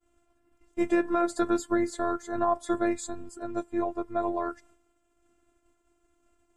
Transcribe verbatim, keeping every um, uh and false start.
He did most of his research and observations in the field of metallurgy.